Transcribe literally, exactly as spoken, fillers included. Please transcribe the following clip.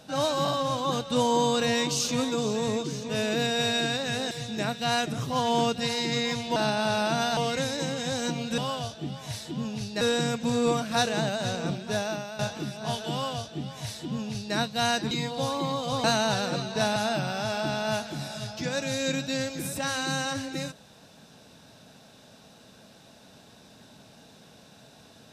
دور شلوغه نقد خودیم بارند نبو حرم ده آقا نقد بیوارم ده görürdüm sahne